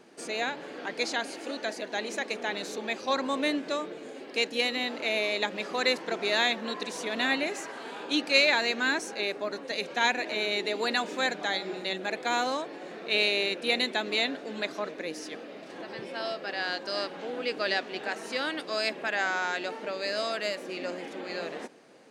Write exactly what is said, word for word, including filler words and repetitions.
Sea aquellas frutas y hortalizas que están en su mejor momento, que tienen eh, las mejores propiedades nutricionales y que además, eh, por estar eh, de buena oferta en el mercado, eh, tienen también un mejor precio. ¿Está pensado para todo público la aplicación o es para los proveedores y los distribuidores?